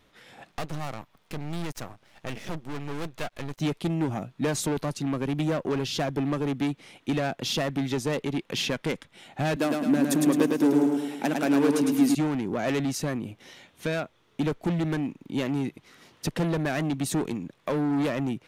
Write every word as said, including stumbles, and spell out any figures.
أظهر كمية الحب والمودة التي يكنها لا السلطات المغربية ولا الشعب المغربي إلى الشعب الجزائري الشقيق. هذا ما تم بثه على قنوات التلفزيون وعلى لسانه. فإلى كل من يعني تكلم عني بسوء أو يعني